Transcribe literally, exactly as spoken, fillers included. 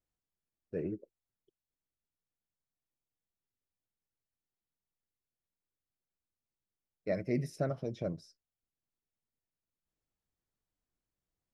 ده ايه ده؟ يعني تعيد السنه في عين شمس؟